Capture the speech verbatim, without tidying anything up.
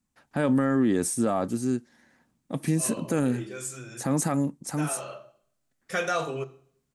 还有 Murray 也是啊，就是啊，平时哦，对，Murray 就是常常常，那看到湖